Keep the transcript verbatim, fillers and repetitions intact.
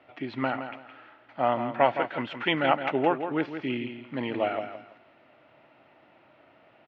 these mapped. Um, Prophet comes pre-mapped to work with the mini lab.